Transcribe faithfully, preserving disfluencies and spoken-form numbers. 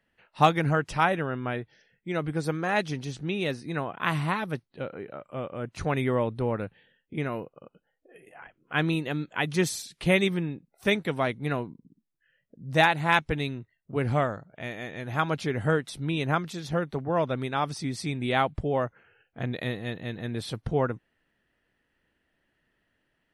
hugging her tighter in my, you know, because imagine just me as, you know, I have a a twenty-year-old daughter, you know, I mean, I just can't even think of, like, you know, that happening with her and, and how much it hurts me and how much it's hurt the world. I mean, obviously you've seen the outpour and, and, and, and the support of